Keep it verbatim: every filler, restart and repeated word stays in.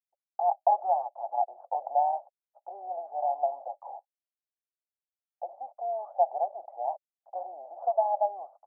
a odlákava ich od nás v príliš ranom veku. Existujú však rodičia, ktorí vychovávajú